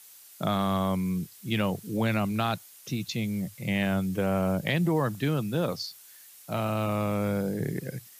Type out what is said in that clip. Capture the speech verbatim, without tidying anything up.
um, you know, when I'm not teaching and uh, and or I'm doing this. Uh,